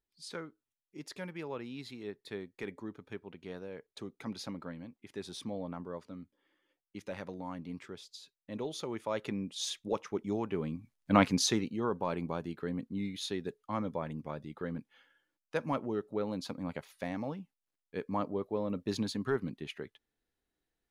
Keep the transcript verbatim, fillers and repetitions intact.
So it's going to be a lot easier to get a group of people together to come to some agreement if there's a smaller number of them, if they have aligned interests. And also if I can watch what you're doing and I can see that you're abiding by the agreement and you see that I'm abiding by the agreement, that might work well in something like a family. It might work well in a business improvement district.